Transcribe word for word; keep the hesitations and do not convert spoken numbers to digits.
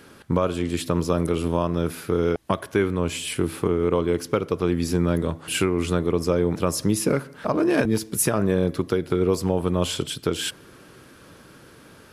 bardziej gdzieś tam zaangażowany w aktywność w roli eksperta telewizyjnego przy różnego rodzaju transmisjach, ale nie, niespecjalnie tutaj te rozmowy nasze, czy też